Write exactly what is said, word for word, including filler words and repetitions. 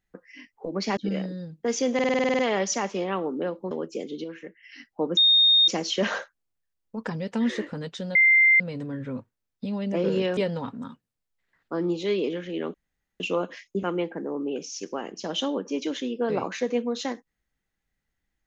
活不下去。嗯，但现在夏天让我没有空，我简直就是活不下去了。我感觉当时可能真的没那么热，因为那个电暖嘛。嗯、呃，你这也就是一种说，一方面可能我们也习惯，小时候我记得就是一个老式的电风扇。